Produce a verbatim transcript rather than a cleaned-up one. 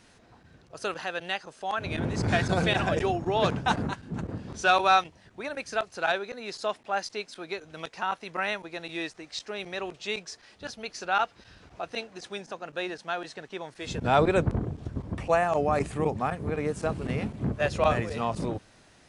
I sort of have a knack of finding them. In this case, I found it on your rod. So um, we're going to mix it up today. We're going to use soft plastics. We're getting the McCarthy brand. We're going to use the extreme metal jigs. Just mix it up. I think this wind's not going to beat us, mate. We're just going to keep on fishing. No, we're going to plough our way through it, mate. We're going to get something here. That's right. That is nice little